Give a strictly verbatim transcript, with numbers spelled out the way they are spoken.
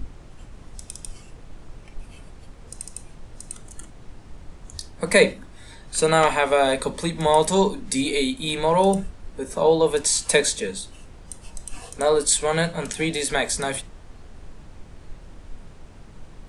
Okay, so now I have a complete model, D A E model, with all of its textures. Now let's run it on three ds Max. Now if